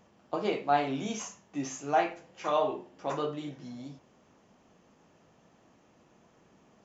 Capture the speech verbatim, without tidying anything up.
okay my least disliked chore would probably be